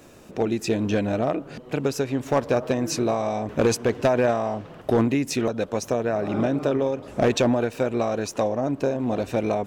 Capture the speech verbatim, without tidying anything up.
poliție în general. Trebuie să fim foarte atenți la respectarea condițiilor de păstrare a alimentelor. Aici mă refer la restaurante, mă refer la